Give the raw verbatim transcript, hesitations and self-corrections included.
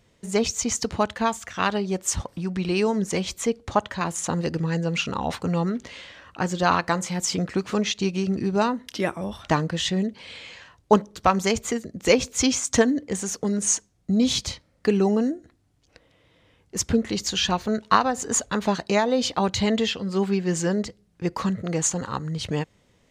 sechzigste Podcast, gerade jetzt Jubiläum, sechzig Podcasts haben wir gemeinsam schon aufgenommen. Also da ganz herzlichen Glückwunsch dir gegenüber. Dir auch. Dankeschön. Und beim sechzigsten ist es uns nicht gelungen, es pünktlich zu schaffen. Aber es ist einfach ehrlich, authentisch und so wie wir sind. Wir konnten gestern Abend nicht mehr.